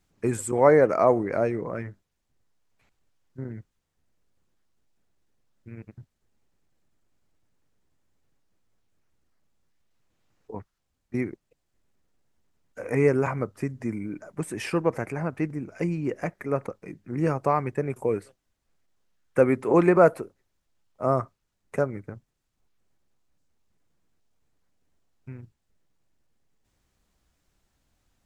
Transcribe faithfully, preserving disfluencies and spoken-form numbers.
الصغير قوي، ايوه ايوه. مم. مم. أوف. دي هي اللحمه بتدي ال... بص، الشوربه بتاعت اللحمه بتدي لاي اكله ط... ليها طعم تاني خالص. طب بتقول لي بقى ت... اه، كمل كمل. مم.